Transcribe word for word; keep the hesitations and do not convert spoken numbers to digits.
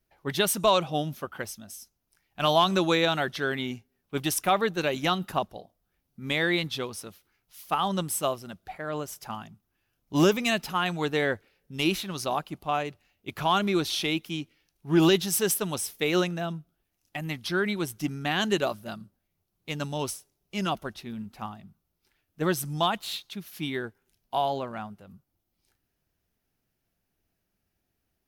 We're just about home for Christmas. And along the way on our journey, we've discovered that a young couple, Mary and Joseph, found themselves in a perilous time, living in a time where their nation was occupied, economy was shaky, religious system was failing them, and their journey was demanded of them in the most inopportune time. There was much to fear all around them.